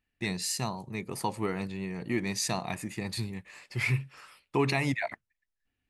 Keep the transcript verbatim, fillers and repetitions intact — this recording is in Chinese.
点像那个 software engineer，又有点像 I C T engineer，就是都沾一点儿。